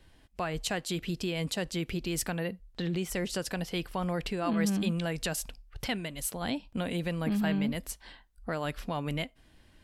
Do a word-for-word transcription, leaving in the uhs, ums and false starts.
by ChatGPT, and ChatGPT is going to the research that's going to take one or two hours mm-hmm. in like just ten minutes, like not even like mm-hmm. five minutes or like one minute.